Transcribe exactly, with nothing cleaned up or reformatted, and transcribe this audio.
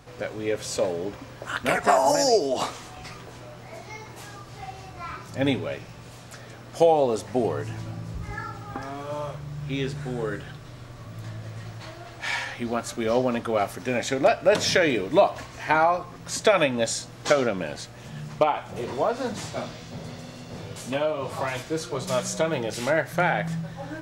that we have sold. Rock Not and roll! That many. Anyway, Paul is bored. Uh, he is bored. He wants. We all want to go out for dinner. So let, let's show you. Look how stunning this totem is. But it wasn't stunning. No, Frank, this was not stunning. As a matter of fact,